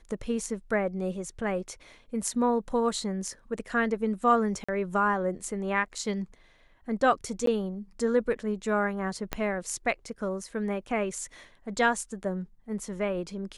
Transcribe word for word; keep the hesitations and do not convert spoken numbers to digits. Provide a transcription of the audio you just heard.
the piece of bread near his plate, in small portions, with a kind of involuntary violence in the action, and Doctor Dean, deliberately drawing out a pair of spectacles from their case, adjusted them and surveyed him